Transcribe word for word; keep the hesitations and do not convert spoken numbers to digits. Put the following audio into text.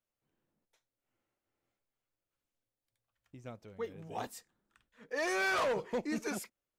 He's not doing Wait, it. Wait, what? He? Ew! He's just